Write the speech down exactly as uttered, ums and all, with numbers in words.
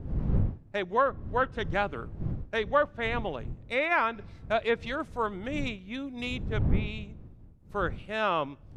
Hey, we're, we're together. Hey, we're family. And uh, if you're for me, you need to be for him